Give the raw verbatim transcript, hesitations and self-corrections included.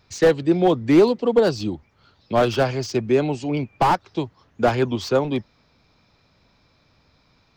serve de modelo para o Brasil. Nós já recebemos o impacto da redução do